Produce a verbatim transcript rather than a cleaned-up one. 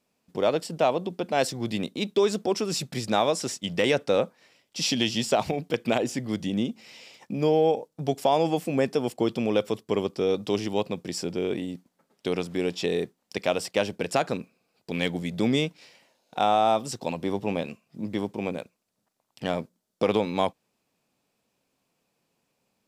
порядък се дава до петнайсет години. И той започва да си признава с идеята, че ще лежи само петнайсет години, но буквално в момента, в който му лепват първата доживотна присъда и той разбира, че е, така да се каже, прецакан по негови думи, а, закона бива променен. Бива променен. А, пардон, малко